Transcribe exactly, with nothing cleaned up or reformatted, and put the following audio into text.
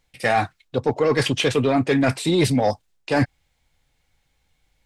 Dopo quello che è successo durante il nazismo, che